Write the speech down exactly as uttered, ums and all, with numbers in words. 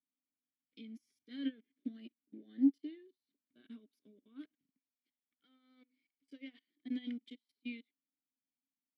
instead of zero point one two. That helps a lot. Um, so yeah, and then just use